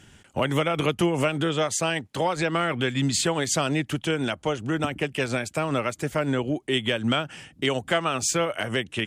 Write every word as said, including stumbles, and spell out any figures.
On y voilà de retour, vingt-deux heures cinq, troisième heure de l'émission, et ça en est toute une. La poche bleue dans quelques instants. On aura Stéphane Leroux également. Et on commence ça avec